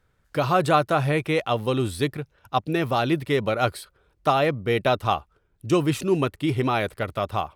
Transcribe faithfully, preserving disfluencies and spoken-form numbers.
کہا جاتا ہے کہ اول الذکر اپنے والد کے برعکس تائب بیٹا تھا جو وشنو مت کی حمایت کرتا تھا۔